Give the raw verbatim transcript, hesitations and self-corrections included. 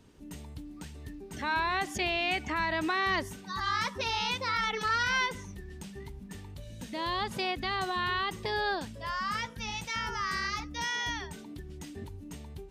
थ से थर्मस। थ से थर्मस। द से दवात। द